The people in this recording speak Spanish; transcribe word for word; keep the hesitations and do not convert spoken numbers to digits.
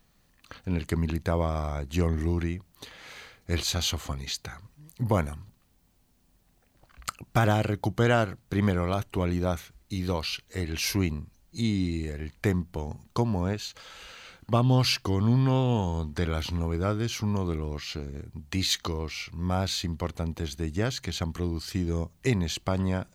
en el que militaba John Lurie, el saxofonista. Bueno, para recuperar primero la actualidad y dos, el swing y el tempo como es, vamos con uno de las novedades, uno de los eh, discos más importantes de jazz que se han producido en España